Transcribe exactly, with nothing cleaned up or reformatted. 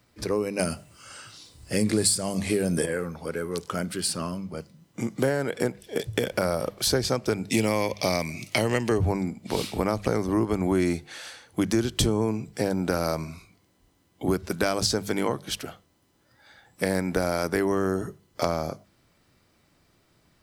Throw in a English song here and there and whatever, country song, but man, and uh, say something. You know, um, I remember when when I was playing with Ruben, we we did a tune and um, with the Dallas Symphony Orchestra, and uh, they were uh,